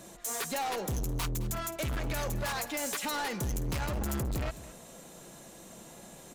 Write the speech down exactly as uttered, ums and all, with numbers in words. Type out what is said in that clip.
Yo, if I go back in time, yo.